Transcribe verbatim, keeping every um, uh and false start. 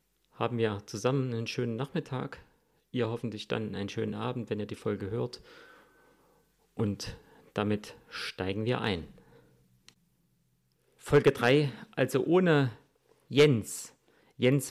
haben wir zusammen einen schönen Nachmittag. Ihr hoffentlich dann einen schönen Abend, wenn ihr die Folge hört. Und damit steigen wir ein. Folge drei, also ohne Jens. Jens